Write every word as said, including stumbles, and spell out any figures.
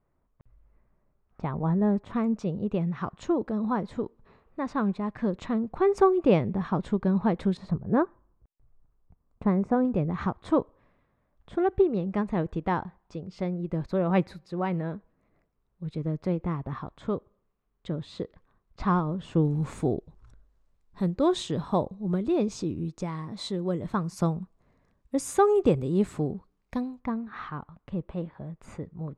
讲完了穿紧一点的好处跟坏处，那上瑜伽课穿宽松一点的好处跟坏处是什么呢？穿松一点的好处，除了避免刚才有提到紧身衣的所有坏处之外呢，我觉得最大的好处就是超舒服。很多时候我们练习瑜伽是为了放松，而松一点的衣服刚刚好可以配合此目